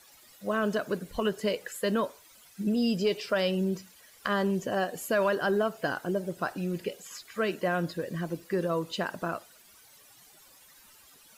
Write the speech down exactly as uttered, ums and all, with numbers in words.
wound up with the politics. They're not media trained. And uh, so I, I love that. I love the fact you would get straight down to it and have a good old chat about